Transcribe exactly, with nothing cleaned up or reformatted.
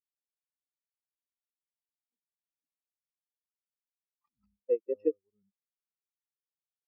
Hey, get your